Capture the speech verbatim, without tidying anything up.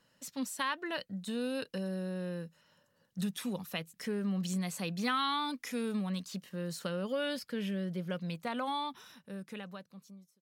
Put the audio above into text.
Responsable de, euh, de tout, en fait. Que mon business aille bien, que mon équipe soit heureuse, que je développe mes talents, euh, que la boîte continue de se...